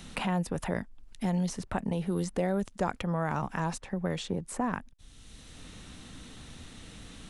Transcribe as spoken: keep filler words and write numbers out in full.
hands with her, and Missus Putney, who was there with Doctor Morrell, asked her where she had sat.